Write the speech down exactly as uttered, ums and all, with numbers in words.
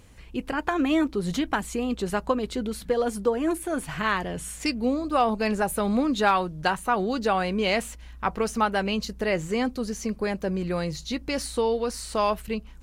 e tratamentos de pacientes acometidos pelas doenças raras. Segundo a Organização Mundial da Saúde, a O M S, aproximadamente trezentos e cinquenta milhões de pessoas sofrem